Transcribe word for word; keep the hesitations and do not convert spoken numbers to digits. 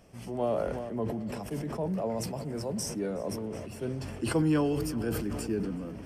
wo man immer guten Kaffee bekommt, aber was machen wir sonst hier? Also ich finde... Ich komme hier hoch zum Reflektieren immer.